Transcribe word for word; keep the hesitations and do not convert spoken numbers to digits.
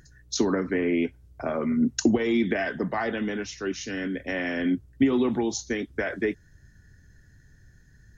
sort of a um, way that the Biden administration and neoliberals think that they